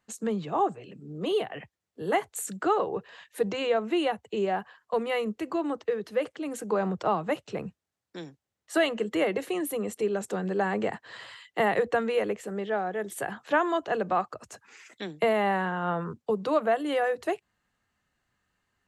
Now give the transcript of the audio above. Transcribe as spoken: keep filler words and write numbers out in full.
Men jag vill mer. Let's go. För det jag vet är, om jag inte går mot utveckling så går jag mot avveckling. Mm. Så enkelt är det. Det finns inget stillastående läge. Eh, utan vi är liksom i rörelse. Framåt eller bakåt. Mm. Eh, och då väljer jag utveckling.